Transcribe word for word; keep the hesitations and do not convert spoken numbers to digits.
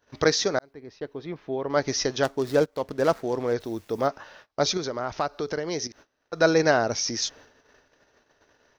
impressionante che sia così in forma, che sia già così al top della formula e tutto, ma, ma scusa, ma ha fatto tre mesi ad allenarsi